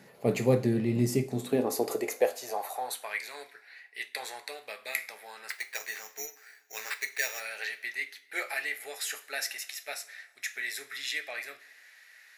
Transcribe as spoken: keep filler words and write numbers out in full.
Enfin, tu vois, de les laisser construire un centre d'expertise en France, par exemple, et de temps en temps, bah, bam, t'envoies un inspecteur des impôts ou un inspecteur R G P D qui peut aller voir sur place qu'est-ce qui se passe, ou tu peux les obliger, par exemple.